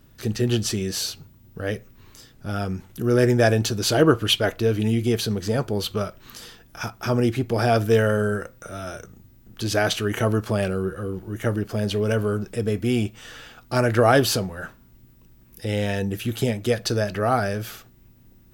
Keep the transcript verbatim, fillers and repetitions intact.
contingencies, right? Um, relating that into the cyber perspective, you know, you gave some examples, but h- how many people have their uh, disaster recovery plan or, or recovery plans or whatever it may be on a drive somewhere? And if you can't get to that drive,